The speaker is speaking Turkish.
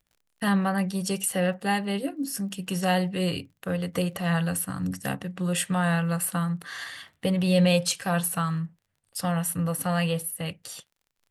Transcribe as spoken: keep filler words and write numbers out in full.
Sen bana giyecek sebepler veriyor musun ki güzel bir böyle date ayarlasan, güzel bir buluşma ayarlasan, beni bir yemeğe çıkarsan, sonrasında sana geçsek.